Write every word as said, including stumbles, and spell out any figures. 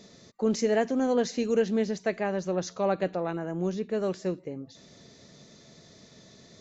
Considerat una de les figures més destacades de l'Escola Catalana de Música del seu temps.